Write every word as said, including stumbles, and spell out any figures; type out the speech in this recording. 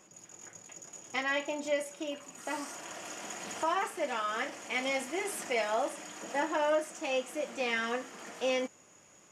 And I can just keep the faucet on, and as this fills, the hose takes it down in.